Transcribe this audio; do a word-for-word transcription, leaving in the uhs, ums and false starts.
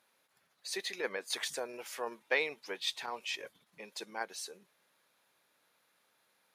City limits extend from Bainbridge Township into Madison.